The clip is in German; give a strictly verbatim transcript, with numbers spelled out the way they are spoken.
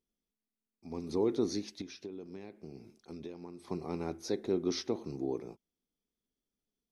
Man sollte sich die Stelle merken, an der man von einer Zecke gestochen wurde.